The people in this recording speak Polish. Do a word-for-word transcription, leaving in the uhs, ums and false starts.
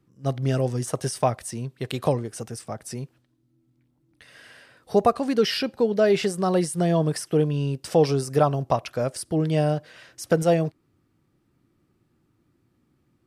nadmiarowej satysfakcji, jakiejkolwiek satysfakcji. Chłopakowi dość szybko udaje się znaleźć znajomych, z którymi tworzy zgraną paczkę. Wspólnie spędzają